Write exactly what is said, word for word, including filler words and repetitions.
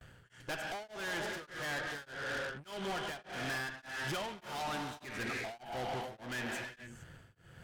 That's all there is to her character. No more depth than that. Joan Collins gives an awful performance.